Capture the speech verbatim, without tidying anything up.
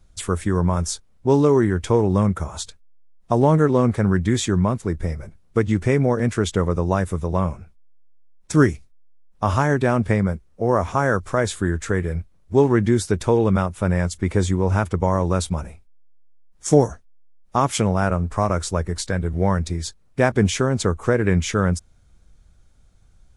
for fewer months will lower your total loan cost. A longer loan can reduce your monthly payment, but you pay more interest over the life of the loan. three. A higher down payment, or a higher price for your trade-in, will reduce the total amount financed because you will have to borrow less money. four. Optional add-on products like extended warranties, gap insurance or credit insurance